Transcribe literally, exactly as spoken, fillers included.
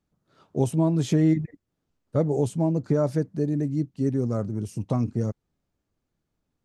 Osmanlı şeyi, tabii Osmanlı kıyafetleriyle giyip geliyorlardı, böyle sultan kıyafeti.